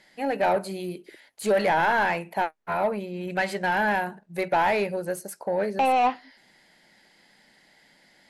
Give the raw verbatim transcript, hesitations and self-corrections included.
é legal de, de olhar e tal, e imaginar, ver bairros, essas coisas. É,